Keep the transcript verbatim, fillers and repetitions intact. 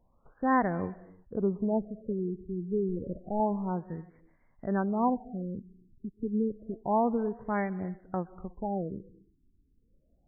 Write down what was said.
Shadow, it is necessary to evade at all hazards, and on that account to submit to all the requirements of propriety.